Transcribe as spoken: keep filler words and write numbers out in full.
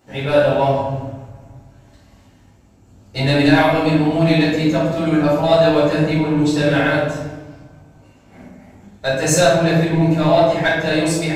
عباد الله، إن من أعظم الأمور التي تقتل الأفراد وتهدم المجتمعات التساهل في المنكرات حتى يصبح